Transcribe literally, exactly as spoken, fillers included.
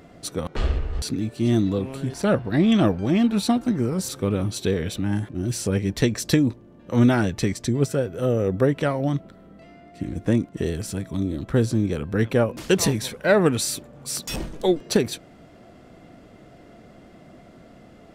Let's go. Sneak in low key. Is that rain or wind or something? Let's go downstairs, man. It's like It Takes Two. Oh, not It Takes Two. What's that uh breakout one? Can't even think. Yeah, it's like when you're in prison, you got to break out. It takes forever to. S oh, it takes